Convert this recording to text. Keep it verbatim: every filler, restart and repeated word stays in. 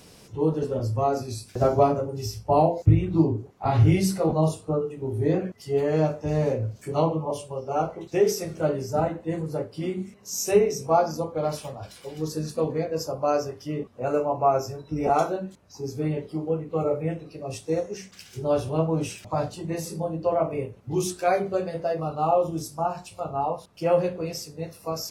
todas das bases da Guarda Municipal, cumprindo à risca o nosso plano de governo, que é até o final do nosso mandato, descentralizar, e temos aqui seis bases operacionais. Como vocês estão vendo, essa base aqui, ela é uma base ampliada. Vocês veem aqui o monitoramento que nós temos, e nós vamos, a partir desse monitoramento, buscar implementar em Manaus o Smart Manaus, que é o reconhecimento facial